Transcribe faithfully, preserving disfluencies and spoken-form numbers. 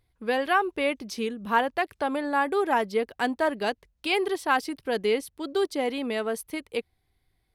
वेलरामपेट झील भारतक तमिलनाडु राज्यक अन्तर्गत केन्द्र शासित प्रदेश पुदुचेरीमे अवस्थित एक